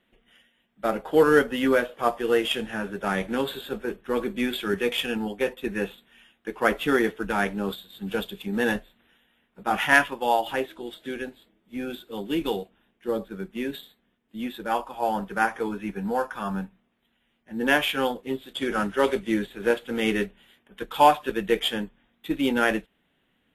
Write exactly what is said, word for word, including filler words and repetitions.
About a quarter of the U S population has a diagnosis of drug abuse or addiction, and we'll get to this, the criteria for diagnosis, in just a few minutes. About half of all high school students use illegal drugs of abuse. The use of alcohol and tobacco is even more common. And the National Institute on Drug Abuse has estimated that the cost of addiction to the United States